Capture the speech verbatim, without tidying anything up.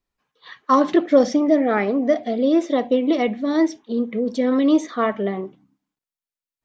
After crossing the Rhine, the Allies rapidly advanced into Germany's heartland.